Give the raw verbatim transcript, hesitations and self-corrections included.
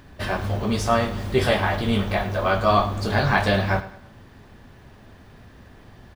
ครับผมก็มีสร้อยที่เคยหายที่นี่เหมือนกันแต่ว่าก็สุดท้ายก็หาเจอนะครับ